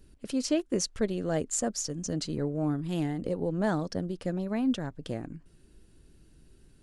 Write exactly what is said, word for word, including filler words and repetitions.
If you take this pretty light substance into your warm hand, it will melt and become a raindrop again.